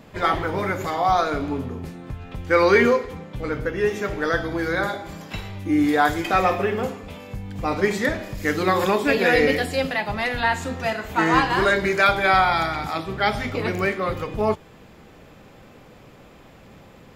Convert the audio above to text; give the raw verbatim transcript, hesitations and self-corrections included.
Las mejores fabadas del mundo. Te lo digo por experiencia, porque la he comido ya. Y aquí está la prima, Patricia, que tú la conoces. Que yo la invito siempre a comer la super fabada. Tú la invitaste a, a tu casa y comimos ahí con nuestro esposo.